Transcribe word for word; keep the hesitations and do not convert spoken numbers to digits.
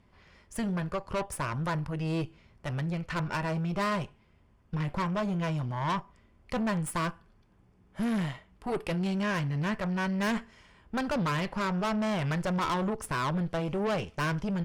ซึ่งมันก็ครบสามวันพอดีแต่มันยังทำอะไรไม่ได้หมายความว่ายังไงเหรอหมอกำนันซักพูดกันง่ายๆนะนะกำนันนะมันก็หมายความว่าแม่มันจะมาเอาลูกสาวมันไปด้วยตามที่มัน